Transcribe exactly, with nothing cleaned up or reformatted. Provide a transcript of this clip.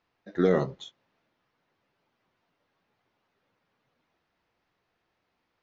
learned